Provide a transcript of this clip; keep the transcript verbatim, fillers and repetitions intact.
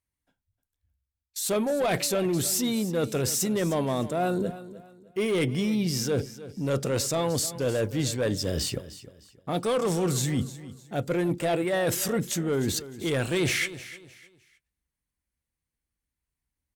Ce mot actionne aussi notre cinéma mental et aiguise notre sens de la visualisation. Encore aujourd'hui, après une carrière fructueuse et riche